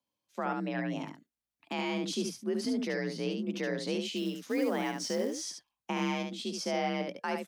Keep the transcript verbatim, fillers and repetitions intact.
from Marianne. And she lives in Jersey, New Jersey. She freelances. And she said, I